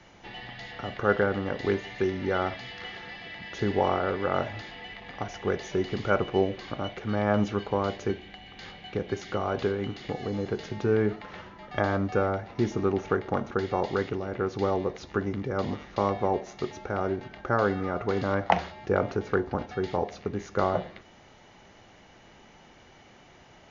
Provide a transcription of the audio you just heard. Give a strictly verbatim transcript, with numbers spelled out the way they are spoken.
uh, programming it with the uh, two wire uh, I squared C compatible uh, commands required to get this guy doing what we need it to do. And uh, here's a little three point three volt regulator as well that's bringing down the five volts that's powered, powering the Arduino down to three point three volts for this guy.